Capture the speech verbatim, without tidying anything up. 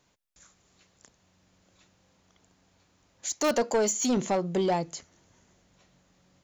что такое симфол блять